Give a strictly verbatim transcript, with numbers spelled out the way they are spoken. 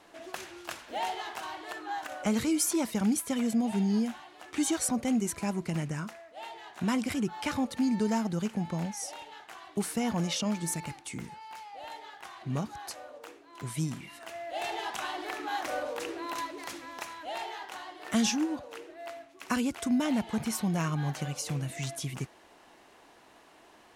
Elle réussit à faire mystérieusement venir plusieurs centaines d'esclaves au Canada, malgré les quarante mille dollars de récompense offerts en échange de sa capture. Morte ou vive. Un jour, Harriet Tubman a pointé son arme en direction d'un fugitif des